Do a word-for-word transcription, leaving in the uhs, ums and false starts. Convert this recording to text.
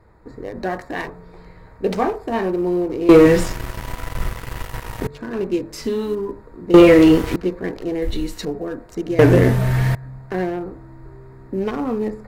See that dark side. The bright side of the moon is trying to get two very different energies to work together. Um, not on this